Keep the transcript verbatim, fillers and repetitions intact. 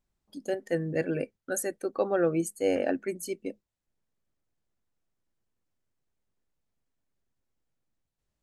poquito entenderle. No sé tú cómo lo viste al principio.